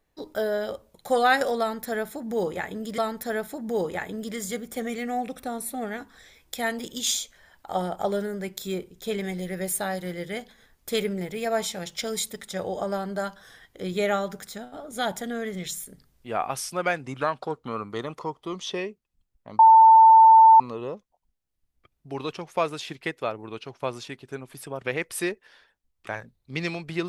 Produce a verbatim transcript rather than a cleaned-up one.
e, kolay olan tarafı bu. Yani İngilizce olan tarafı bu. Yani İngilizce bir temelin olduktan sonra kendi iş alanındaki kelimeleri vesaireleri, terimleri yavaş yavaş çalıştıkça, o alanda e, yer aldıkça zaten öğrenirsin. Ya aslında ben dilden korkmuyorum. Benim korktuğum şey yani bunları. Burada çok fazla şirket var. Burada çok fazla şirketin ofisi var ve hepsi yani minimum bir yıl